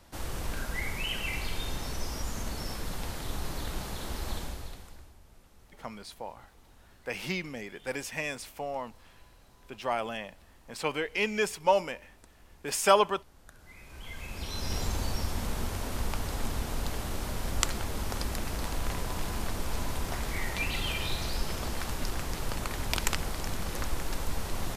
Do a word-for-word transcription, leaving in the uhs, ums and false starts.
Come this far, that he made it, that his hands formed the dry land. And so they're in this moment, this celebrate.